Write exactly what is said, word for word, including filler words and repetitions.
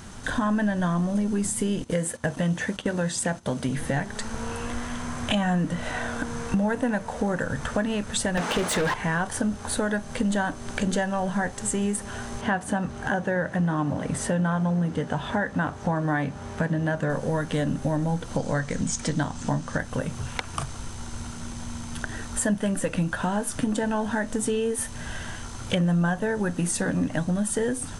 common anomaly we see is a ventricular septal defect. And more than a quarter, twenty-eight percent of kids who have some sort of congen- congenital heart disease have some other anomaly. So not only did the heart not form right, but another organ or multiple organs did not form correctly. Some things that can cause congenital heart disease in the mother would be certain illnesses,